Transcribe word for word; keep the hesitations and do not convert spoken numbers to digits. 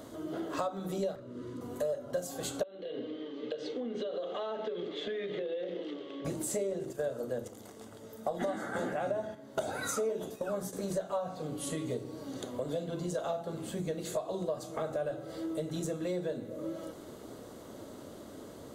haben wir äh, das verstanden, dass unsere Atemzüge gezählt werden. Allah zählt für uns diese Atemzüge. Und wenn du diese Atemzüge nicht für Allah in diesem Leben